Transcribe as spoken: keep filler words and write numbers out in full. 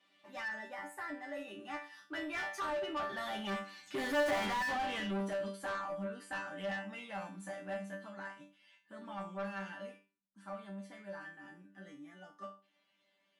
ยาระยะสั้นอะไรอย่างเงี้ยมันยัดช้อยไปหมดเลยไงคือเข้าใจได้ว่าเรียนรู้จากลูกสาวเพราะลูกสาวเนี่ยไม่ยอมใส่แว่นสักเท่าไหร่เธอมองว่าเอ้ยเขายังไม่ใช่เวลานั้นอะไรเงี้ยเราก็